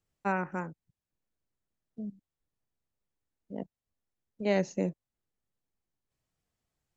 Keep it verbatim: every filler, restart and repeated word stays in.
हाँ हाँ। Yes yes.